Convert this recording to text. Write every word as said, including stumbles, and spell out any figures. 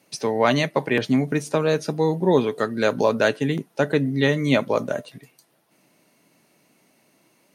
Повествование по-прежнему представляет собой угрозу как для обладателей, так и для необладателей.